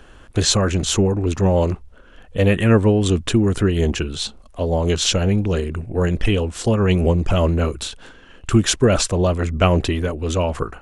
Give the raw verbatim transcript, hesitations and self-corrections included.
The sergeant's sword was drawn, and at intervals of two or three inches along its shining blade were impaled fluttering one-pound notes to express the lavish bounty that was offered.